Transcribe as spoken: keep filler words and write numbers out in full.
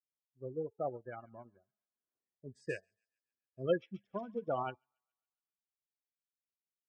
the little fellow down among them, and said, unless you turn to God